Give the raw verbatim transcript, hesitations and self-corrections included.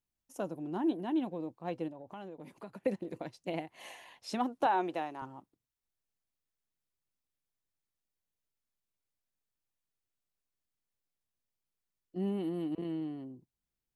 サーとかも何、何のことを書いてるのか分からないとこよく書かれたりとかして、しまったみたいな。うんうんうん。